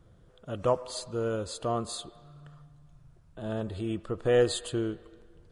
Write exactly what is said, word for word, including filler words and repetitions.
adopts the stance and he prepares to